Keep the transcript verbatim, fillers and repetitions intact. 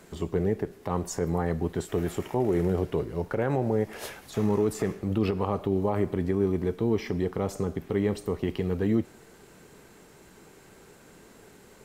Зупинити там це має бути сто відсотків, і ми готові. Окремо ми в цьому році дуже багато уваги приділили для того, щоб якраз на підприємствах, які надають